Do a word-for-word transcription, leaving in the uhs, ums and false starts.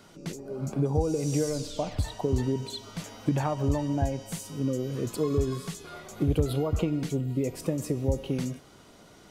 the whole endurance part, because we'd, we'd have long nights, you know, it's always, if it was working, it would be extensive working.